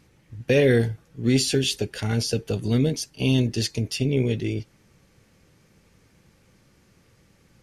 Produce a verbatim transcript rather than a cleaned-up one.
Baer researched the concept of limits and discontinuity.